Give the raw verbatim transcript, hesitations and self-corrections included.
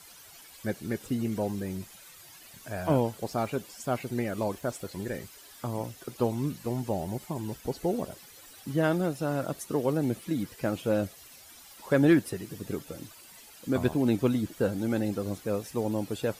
Med, med teambonding. Eh, oh. Och särskilt, särskilt med lagfester som grej. Ja. De, de var nog fan något på spåret. Gärna så här att Stråle med flit kanske skämmer ut sig lite för truppen. Med ja. betoning på lite. Nu menar jag inte att han ska slå någon på käft